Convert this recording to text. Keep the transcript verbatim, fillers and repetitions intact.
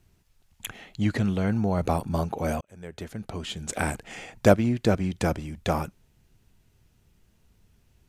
You can learn more about monk oil and their different potions at w w w dot